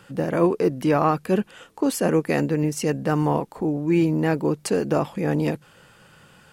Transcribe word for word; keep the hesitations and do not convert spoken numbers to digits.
درو ادعا کر که سروک اندونیسیا دما کووی نگوت داخویانیه.